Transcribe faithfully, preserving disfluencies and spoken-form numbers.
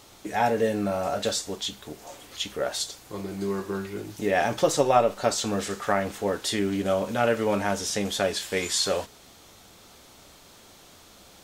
We added in uh, adjustable cheek, cheek rest. On the newer version. Yeah, and plus a lot of customers were crying for it too. You know, not everyone has the same size face, so